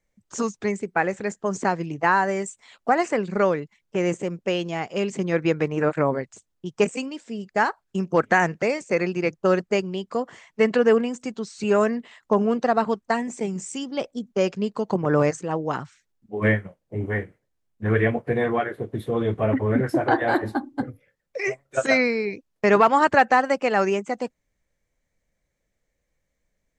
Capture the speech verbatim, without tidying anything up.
sus principales responsabilidades? ¿Cuál es el rol que desempeña el señor Bienvenido Roberts? ¿Y qué significa, importante, ser el director técnico dentro de una institución con un trabajo tan sensible y técnico como lo es la U A F? Bueno, Ivette, deberíamos tener varios episodios para poder desarrollar eso. Sí, pero vamos a tratar de que la audiencia te